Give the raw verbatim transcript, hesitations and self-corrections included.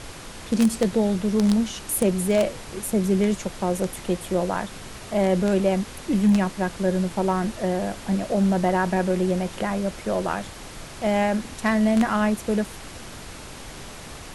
pirinçle doldurulmuş sebze sebzeleri çok fazla tüketiyorlar. Ee, böyle üzüm yapraklarını falan e, hani onunla beraber böyle yemekler yapıyorlar. Ee, kendilerine ait böyle